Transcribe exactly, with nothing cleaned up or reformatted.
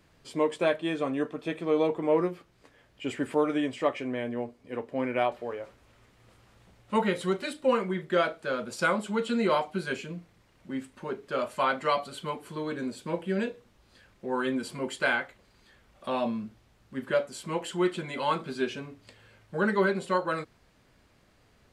smokestack is on your particular locomotive, just refer to the instruction manual. It'll point it out for you. Okay, so at this point we've got uh, the sound switch in the off position. We've put uh, five drops of smoke fluid in the smoke unit, or in the smokestack. Um, we've got the smoke switch in the on position. We're going to go ahead and start running.